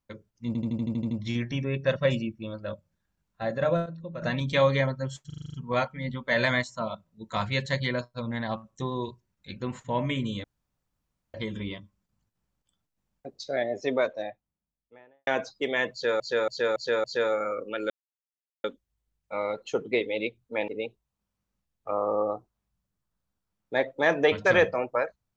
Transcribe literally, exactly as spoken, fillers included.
GT तो एक तरफा ही जीती है मतलब। हैदराबाद को पता नहीं क्या हो गया, मतलब शुरुआत में जो पहला मैच था वो काफी अच्छा खेला था उन्होंने, अब तो एकदम फॉर्म में ही नहीं है, खेल रही है। अच्छा ऐसी बात है। मैंने आज की मैच च, च, च, च, च, मतलब अ, छूट गई मेरी, मैंने नहीं। अ, मैं मैं देखता अच्छा। रहता हूँ पर